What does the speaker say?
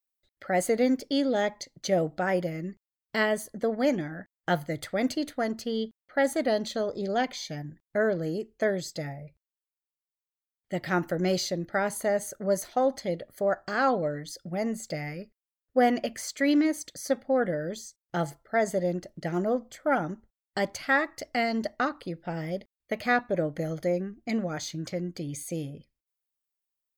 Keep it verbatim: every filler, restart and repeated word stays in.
President-elect Joe Biden as the winner of the twenty twenty presidential election early Thursday. The confirmation process was halted for hours Wednesday when extremist supporters of President Donald Trump attacked and occupied the Capitol building in Washington, D C